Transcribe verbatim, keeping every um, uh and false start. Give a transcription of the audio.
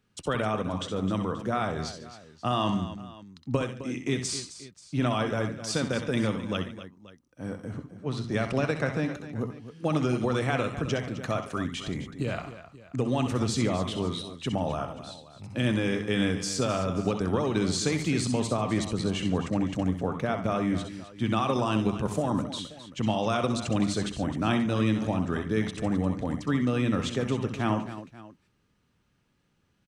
spread out amongst a number of guys. Um, but it's, you know, I, I sent that thing of like, uh, was it The Athletic, I think? One of the, where they had a projected cut for each team. Yeah. The one for the Seahawks was Jamal Adams. And, it, and it's, uh, what they wrote is, safety is the most obvious position where twenty twenty-four cap values do not align with performance. Jamal Adams, twenty-six point nine million dollars, Quandre Diggs, twenty-one point three million dollars, are scheduled to count